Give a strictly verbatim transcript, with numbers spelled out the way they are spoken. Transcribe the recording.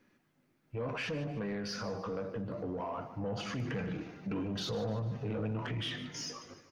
Yorkshire players have collected the award most frequently, doing so on eleven occasions.